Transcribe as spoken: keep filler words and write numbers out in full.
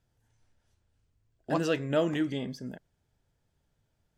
And what? There's like no new games in there.